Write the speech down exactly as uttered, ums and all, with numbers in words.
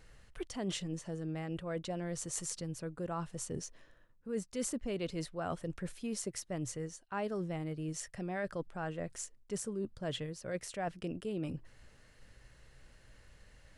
Pretensions has a man to our generous assistance or good offices, who has dissipated his wealth in profuse expenses, idle vanities, chimerical projects, dissolute pleasures, or extravagant gaming.